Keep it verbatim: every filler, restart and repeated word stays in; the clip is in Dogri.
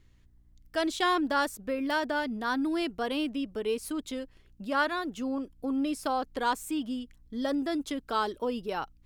घनश्याम दास बिड़ला दा नानुएं ब'रें दी बरेसू च ञारां जून उन्नी सौ त्रासी गी लंदन च काल होई गेआ।